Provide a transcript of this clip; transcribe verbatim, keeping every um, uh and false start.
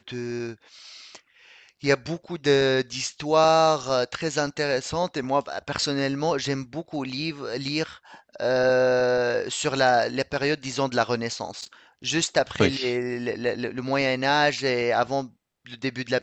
de, il y a beaucoup de- d'histoires euh, très intéressantes et moi, bah, personnellement, j'aime beaucoup liv- lire euh, sur la, la période, disons, de la Renaissance. Juste après Oui. les- le, le- le Moyen Âge et avant le début de la